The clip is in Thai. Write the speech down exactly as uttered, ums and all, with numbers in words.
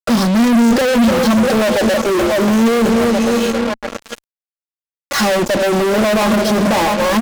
ก่อนหน้านี้ก็ยังเห็นทำตัวปกติแบบนี้ใครจะไปรู้ว่าเราคิดแบบนั้น